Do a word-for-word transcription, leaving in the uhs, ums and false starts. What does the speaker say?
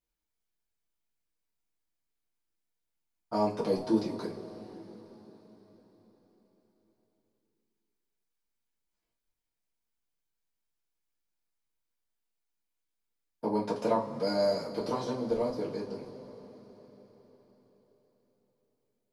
اه انت بيتوتي وكده. طب وانت بتلعب آه، بتروح جيم دلوقتي ولا ايه الدنيا؟